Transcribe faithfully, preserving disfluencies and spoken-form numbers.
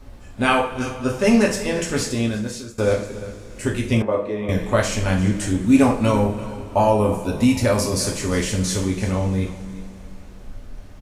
Now, the, the thing that's interesting, and this is the, the tricky thing about getting a question on YouTube, we don't know all of the details of the situation, so we can only